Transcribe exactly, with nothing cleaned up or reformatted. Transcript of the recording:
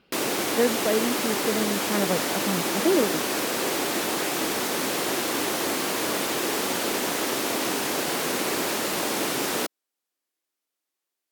They're fighting, she's getting kind of like up on, I think it was a